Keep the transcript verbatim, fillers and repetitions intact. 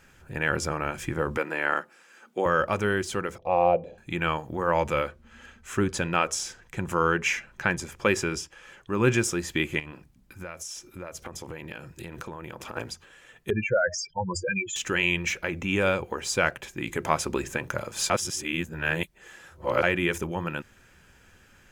in Arizona, if you've ever been there, or other sort of odd, you know, where all the fruits and nuts converge kinds of places. Religiously speaking, that's that's Pennsylvania in colonial times. It attracts almost any strange idea or sect that you could possibly think of. The idea of the woman.